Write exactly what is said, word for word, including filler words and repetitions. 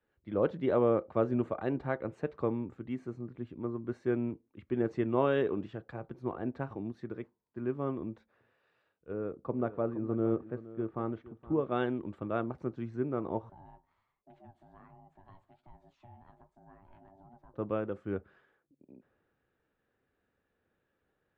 Die Leute, die aber quasi nur für einen Tag ans Set kommen, für die ist das natürlich immer so ein bisschen, ich bin jetzt hier neu und ich habe jetzt nur einen Tag und muss hier direkt delivern und äh, komme da quasi in so eine festgefahrene Struktur rein und von daher macht es natürlich Sinn, dann auch dabei dafür